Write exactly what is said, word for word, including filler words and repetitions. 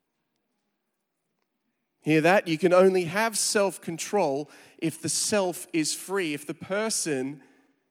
Hear that? You can only have self-control if the self is free, if the person